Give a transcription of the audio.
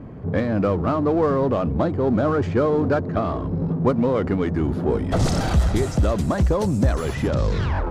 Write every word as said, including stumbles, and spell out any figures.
and around the world on Mike O'Meara Show dot com. What more can we do for you? It's the Mike O'Meara Show.